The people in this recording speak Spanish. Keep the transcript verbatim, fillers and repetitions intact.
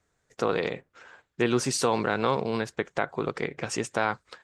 esto de, de luz y sombra, ¿no? Un espectáculo que casi está